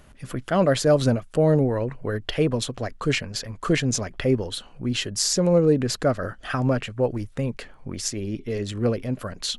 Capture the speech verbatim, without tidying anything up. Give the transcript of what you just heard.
If we found ourselves in a foreign world where tables look like cushions and cushions like tables, we should similarly discover how much of what we think we see is really inference.